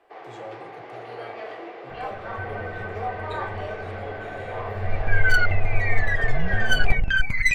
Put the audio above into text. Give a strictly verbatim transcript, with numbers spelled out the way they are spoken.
episodio che parlerà un po' del nuovo libro e un po' di come